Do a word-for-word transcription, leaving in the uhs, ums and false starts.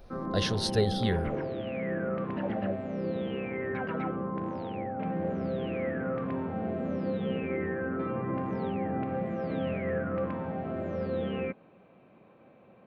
I shall stay here.